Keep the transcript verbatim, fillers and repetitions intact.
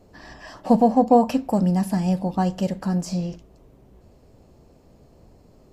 ほぼほぼ結構皆さん英語がいける感じ